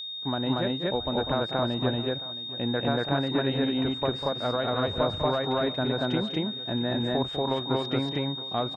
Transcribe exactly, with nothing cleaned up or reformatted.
manager, manager, open the task manager, manager. In the task manager, you need to first right, right, first right click on the steam, and then force close the steam. Also